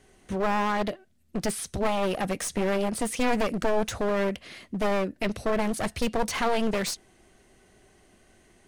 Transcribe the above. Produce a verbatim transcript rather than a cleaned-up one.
broad display of experiences here that go toward the importance of people telling their stories.